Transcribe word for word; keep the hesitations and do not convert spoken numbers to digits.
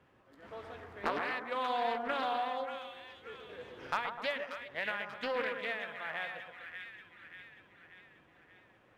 I'll have you all know I did it, and I'd do it again if I had to.